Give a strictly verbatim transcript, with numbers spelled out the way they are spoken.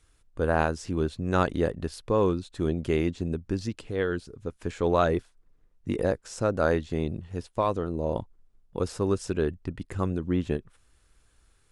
But as he was not yet disposed to engage in the busy cares of official life, the ex-Sadaijin, his father-in-law, was solicited to become the regent.